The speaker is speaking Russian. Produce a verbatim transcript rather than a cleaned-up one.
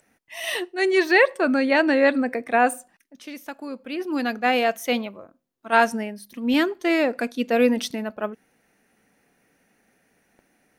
Ну, не жертва, но я, наверно, как раз через такую призму иногда и оцениваю разные инструменты, какие-то рыночные направле